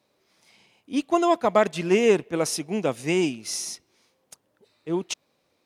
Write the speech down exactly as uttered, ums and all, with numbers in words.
E quando eu acabar de ler pela segunda vez, eu